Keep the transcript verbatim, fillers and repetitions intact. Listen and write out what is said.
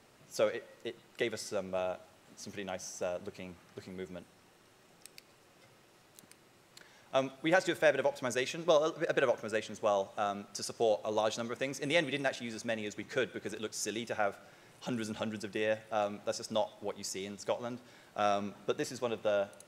So it, it gave us some, uh, some pretty nice uh, looking, looking movement. Um, we had to do a fair bit of optimization, well, a, a bit of optimization as well, um, to support a large number of things. In the end, we didn't actually use as many as we could because it looked silly to have hundreds and hundreds of deer. Um, that's just not what you see in Scotland. Um, but this is one of the